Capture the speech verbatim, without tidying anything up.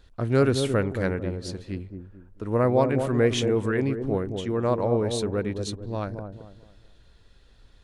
I've noticed, friend Kennedy, said he, that when I want information over any point, you are not always so ready to supply it.